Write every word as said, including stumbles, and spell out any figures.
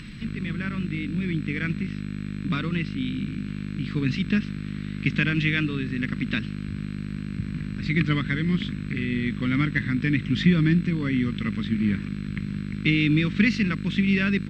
Me hablaron de nueve integrantes, varones y, y jovencitas, que estarán llegando desde la capital. Así que trabajaremos eh, con la marca Hantén exclusivamente, ¿o hay otra posibilidad? Eh, me ofrecen la posibilidad de